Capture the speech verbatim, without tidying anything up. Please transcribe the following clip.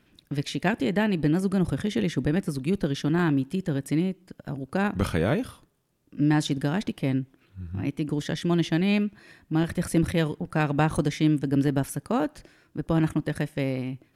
וכשהכרתי את דני, בן הזוג הנוכחי שלי, שהוא באמת הזוגיות הראשונה, האמיתית, הרצינית, ארוכה. בחייך? מאז שהתגרשתי, כן. הייתי גרושה שמונה שנים, מערכת יחסים הכי ארוכה ארבעה חודשים, וגם זה בהפסקות, ופה אנחנו תכף